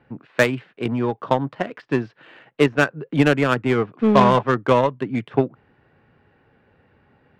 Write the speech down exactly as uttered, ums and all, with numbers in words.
faith in your context? Is is that, you know, the idea of mm. Father God that you talk